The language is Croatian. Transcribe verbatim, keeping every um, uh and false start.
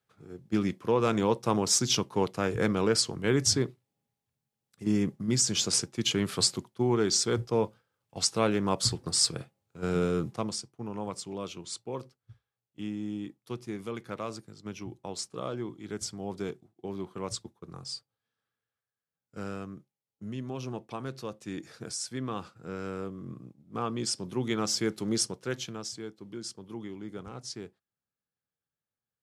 bili prodani od tamo, slično kao taj M L S u Americi. I mislim što se tiče infrastrukture i sve to, Australija ima apsolutno sve. E, tamo se puno novaca ulaže u sport i to ti je velika razlika između Australiju i recimo ovdje, ovdje u Hrvatsku kod nas. E, mi možemo pametovati svima, e, ma, mi smo drugi na svijetu, mi smo treći na svijetu, bili smo drugi u Liga nacije.